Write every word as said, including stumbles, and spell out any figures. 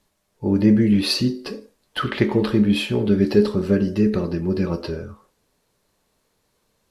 Au début du site, toutes les contributions devaient être validées par des modérateurs.